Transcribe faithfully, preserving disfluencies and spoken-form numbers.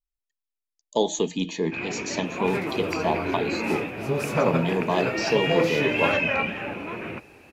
Also featured is Central Kitsap High School from nearby Silver Bay, Washington.